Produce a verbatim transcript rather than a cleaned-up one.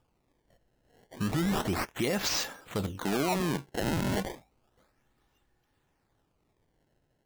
Mm-hmm. These gifts for the glory of God.